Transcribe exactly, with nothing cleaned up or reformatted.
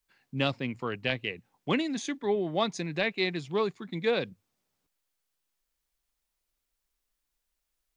nothing for a decade. Winning the Super Bowl once in a decade is really freaking good.